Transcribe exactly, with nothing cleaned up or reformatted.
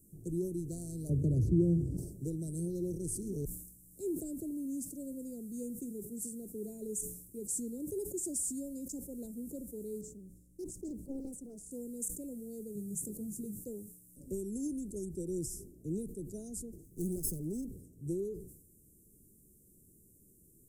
Prioridad en la operación del manejo de los residuos. En tanto, el ministro de Medio Ambiente y Recursos Naturales reaccionó ante la acusación hecha por la Jun Corporation y explicó las razones que lo mueven en este conflicto. El único interés en este caso es la salud de